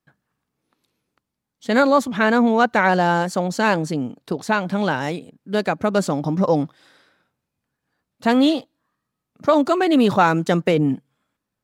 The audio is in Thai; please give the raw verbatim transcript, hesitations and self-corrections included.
ฉะนั้นอัลเลาะห์ซุบฮานะฮูวะตะอาลาทรงสร้างสิ่งถูกสร้างทั้งหลายด้วยกับพระประสงค์ของพระองค์ทั้งนี้พระองค์ก็ไม่ได้มีความจำเป็น